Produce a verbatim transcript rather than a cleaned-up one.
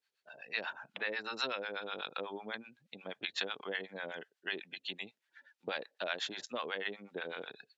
Uh, yeah, there is also a, a woman in my picture wearing a red bikini, but uh, she's not wearing the